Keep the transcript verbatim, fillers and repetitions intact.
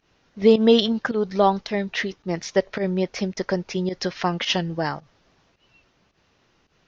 They may include long-term treatments that permit him to continue to function well.